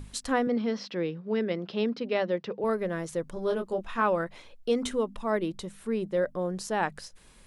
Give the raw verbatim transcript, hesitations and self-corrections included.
first time in history, women came together to organize their political power into a party to free their own sex.